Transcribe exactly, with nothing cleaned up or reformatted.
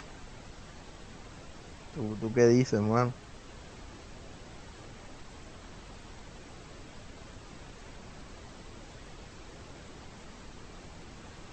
¿Tú, tú qué dices, hermano?